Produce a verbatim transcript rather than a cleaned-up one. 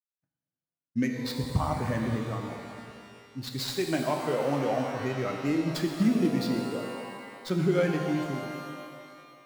Men I skal bare behandle Helligånden. I skal simpelthen opføre ordentligt oven på Helligånden. Det er utilgiveligt, hvis I ikke gør det. Sådan hører jeg lidt ud.